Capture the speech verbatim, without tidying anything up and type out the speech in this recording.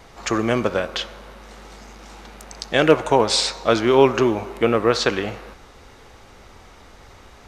to remember that. And of course, as we all do universally,